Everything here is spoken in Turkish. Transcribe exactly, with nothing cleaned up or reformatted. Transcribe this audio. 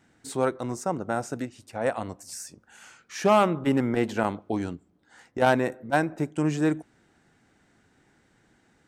olarak anılsam da ben aslında bir hikaye anlatıcısıyım. Şu an benim mecram oyun. Yani ben teknolojileri